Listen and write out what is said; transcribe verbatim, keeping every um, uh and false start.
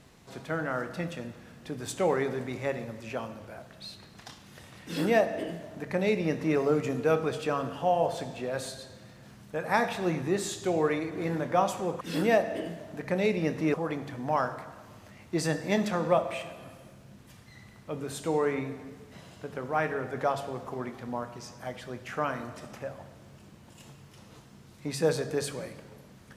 to turn our attention to the story of the beheading of John the Baptist. And yet, the Canadian theologian Douglas John Hall suggests that actually this story in the Gospel of, and yet the Canadian theologian, according to Mark, is an interruption of the story that the writer of the Gospel according to Mark is actually trying to tell. He says it this way: